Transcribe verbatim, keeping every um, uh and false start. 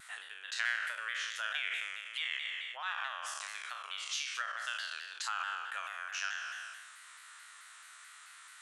And in the Terran Federation's idea from the beginning, why else did the company's chief representative, the Taiwan governor, Chen,